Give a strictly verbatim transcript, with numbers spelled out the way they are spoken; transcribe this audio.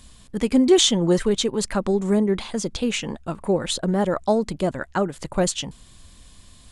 The condition with which it was coupled rendered hesitation, of course, a matter altogether out of the question.